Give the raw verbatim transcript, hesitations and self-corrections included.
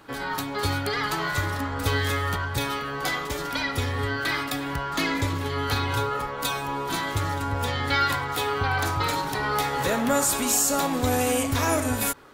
There must be some way out of